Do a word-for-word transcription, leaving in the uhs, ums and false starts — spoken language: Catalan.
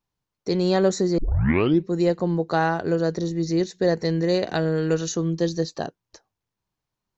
Tenia el segell i podia convocar els altres visirs per atendre els assumptes d'estat.